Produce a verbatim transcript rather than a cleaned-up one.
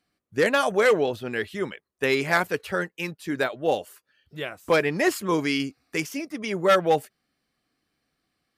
they're not werewolves when they're human. They have to turn into that wolf. Yes. But in this movie, they seem to be werewolf